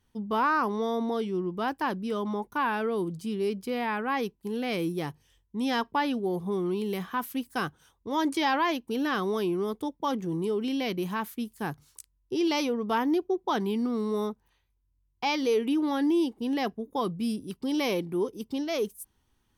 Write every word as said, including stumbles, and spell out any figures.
Yorùbá Àwọn ọmọ Yorùbá tàbí ọmọ Káàárọ̀-o-ò-jíire jẹ́ ará ìpínlẹ̀ ẹ̀yà ní apá ìwọ̀-oòrùn ilẹ̀ Áfíríkà. Wọ́n jẹ́ ará ìpínlẹ̀ àwọn ìran tó pọ̀ jù ní orílẹ̀-èdè Áfíríkà. Ilẹ̀ Yorùbá ní púpọ̀ nínú wọn. Ẹ lè rí wọn ní ìpínlẹ̀ púpọ̀ bíi Ìpínlẹ̀ Ẹdó, Ìpínlẹ̀ Èkìtì,